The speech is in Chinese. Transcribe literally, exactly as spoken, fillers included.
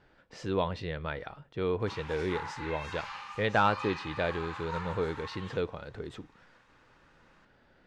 失望性的卖压，就会显得有一点失望这样。因为大家最期待就是说，他们会有一个新车款的推出。